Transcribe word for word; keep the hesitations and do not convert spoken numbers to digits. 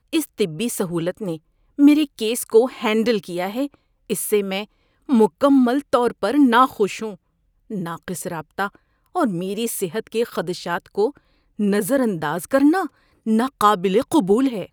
اس طبی سہولت نے میرے کیس کو ہینڈل کیا ہے، اس سے میں مکمل طور پر ناخوش ہوں۔ ناقص رابطہ اور میری صحت کے خدشات کو نظر انداز کرنا ناقابل قبول ہے۔